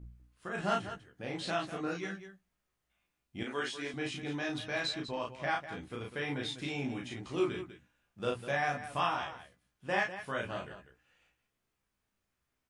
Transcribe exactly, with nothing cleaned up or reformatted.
Fred Hunter, name sound familiar? University of Michigan men's basketball captain for the famous team which included the Fab Five. That Fred Hunter.